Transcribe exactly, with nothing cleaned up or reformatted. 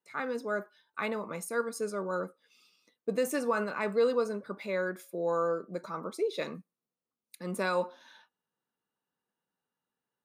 time is worth. I know what my services are worth. But this is one that I really wasn't prepared for the conversation. And so